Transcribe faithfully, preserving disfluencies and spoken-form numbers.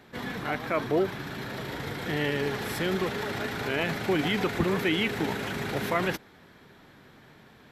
acabou é, sendo é, colhida por um veículo, conforme